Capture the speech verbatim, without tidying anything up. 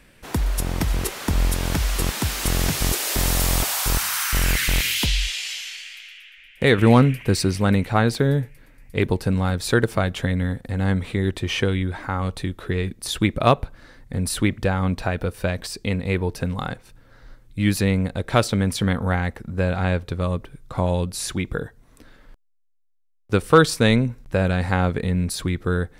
Hey everyone, this is Lenny Kaiser, Ableton Live certified trainer, and I'm here to show you how to create sweep up and sweep down type effects in Ableton Live using a custom instrument rack that I have developed called Sweeper. The first thing that I have in Sweeper